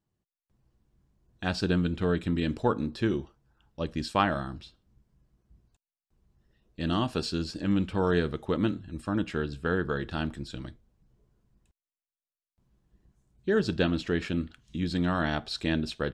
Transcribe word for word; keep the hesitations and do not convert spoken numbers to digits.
Asset inventory can be important too, like these firearms. In offices, inventory of equipment and furniture is very, very time-consuming. Here is a demonstration using our app Scan to Spreadsheet.